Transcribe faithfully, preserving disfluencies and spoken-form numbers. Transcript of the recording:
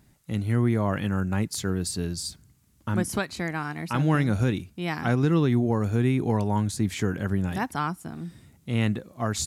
And here we are in our night services. I'm, with sweatshirt on or something. I'm wearing a hoodie. Yeah. I literally wore a hoodie or a long sleeve shirt every night. That's awesome. And our